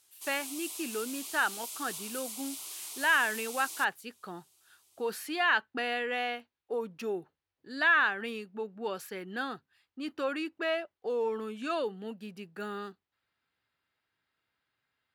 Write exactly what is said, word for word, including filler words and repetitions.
fẹ́ ní kìlómítà mọ́kàndínlógún láàrin wákàtí kan. Kò sí àpẹẹrẹ òjò láàrin gbogbo ọ̀sẹ̀ náà nítorí pé oòrùn yóò mú gidi gan-an.